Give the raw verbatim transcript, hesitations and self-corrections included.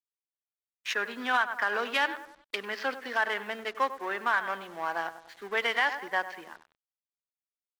Xoriñoaz kaloian, hemezortzigarren mendeko poema anonimoa da, zubereraz idatzia.